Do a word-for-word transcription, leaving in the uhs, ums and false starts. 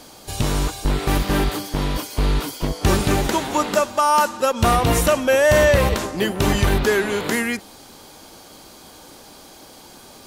துப்புதவாத மாம்சமே நீ உயிர் தெழுவிழி